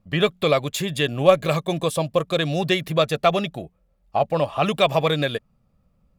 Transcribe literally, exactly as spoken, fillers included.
ବିରକ୍ତ ଲାଗୁଛି ଯେ ନୂଆ ଗ୍ରାହକଙ୍କ ସମ୍ପର୍କରେ ମୁଁ ଦେଇଥିବା ଚେତାବନୀକୁ ଆପଣ ହାଲୁକା ଭାବରେ ନେଲେ।